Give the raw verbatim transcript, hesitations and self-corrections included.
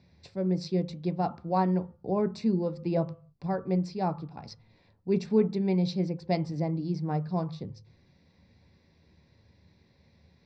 for Monsieur to give up one or two of the apartments he occupies, which would diminish his expenses and ease my conscience.